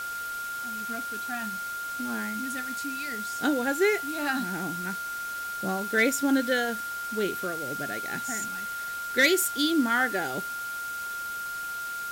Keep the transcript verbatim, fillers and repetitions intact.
Oh, you broke the trend. Why? It was every two years. Oh, was it? Yeah. Oh, no. Well, Grace wanted to wait for a little bit, I guess. Apparently. Grace E. Margot.